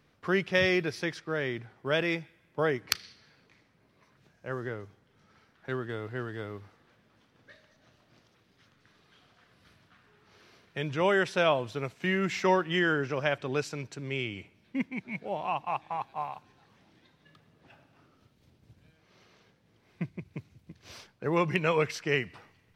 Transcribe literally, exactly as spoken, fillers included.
Pre-K to sixth grade. Ready? Break. There we go. Here we go. Here we go. Enjoy yourselves. In a few short years, you'll have to listen to me. There will be no escape.